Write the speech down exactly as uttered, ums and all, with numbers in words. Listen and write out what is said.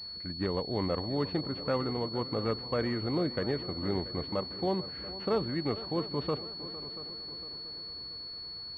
Дело Honor восемь, представленного год назад в Париже. Ну и, конечно, взглянув на смартфон, сразу видно сходство со